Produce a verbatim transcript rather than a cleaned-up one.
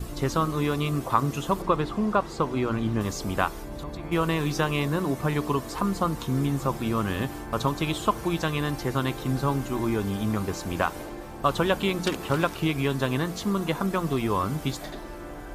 재선 의원인 광주 서구갑의 송갑석 의원을 임명했습니다. 정책위원회 의장에는 오팔육 그룹 삼선 김민석 의원을, 정책위 수석부의장에는 재선의 김성주 의원이 임명됐습니다. 전략기획위원장에는 친문계 한병도 의원, 디지털